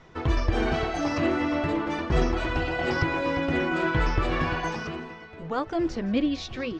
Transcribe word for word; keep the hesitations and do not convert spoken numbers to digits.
Welcome to Mitty Street,